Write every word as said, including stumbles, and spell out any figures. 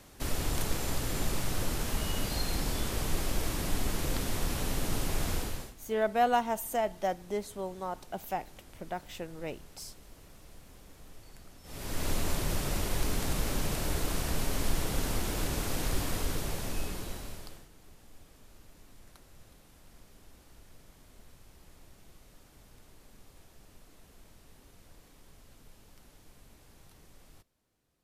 Sirabella has said that this will not affect production rates.